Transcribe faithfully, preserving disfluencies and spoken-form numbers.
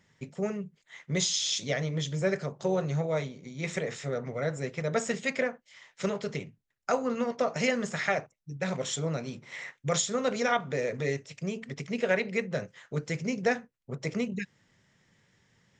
يكون مش يعني مش بذلك القوة ان هو ي- يفرق في مباريات زي كده. بس الفكرة في نقطتين. اول نقطة هي المساحات اللي اداها برشلونة ليه. برشلونة بيلعب ب- بتكنيك بتكنيك غريب جدا، والتكنيك ده والتكنيك ده